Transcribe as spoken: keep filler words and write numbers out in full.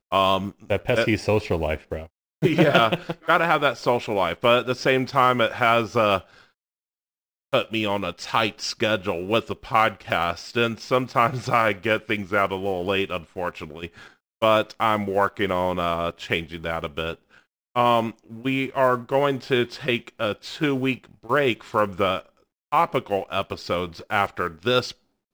Um, that pesky uh, social life, bro. Yeah, gotta have that social life, but at the same time, it has uh, put me on a tight schedule with the podcast, and sometimes I get things out a little late, unfortunately. But I'm working on uh, changing that a bit. Um, we are going to take a two-week break from the topical episodes after this